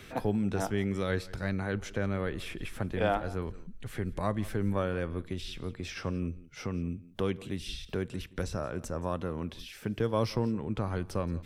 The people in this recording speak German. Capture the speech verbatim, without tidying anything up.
krumm, deswegen ja. sage ich dreieinhalb Sterne, weil ich, ich fand den, ja. also für einen Barbie-Film war der wirklich, wirklich schon, schon deutlich, deutlich besser als erwartet und ich finde, der war schon unterhaltsam.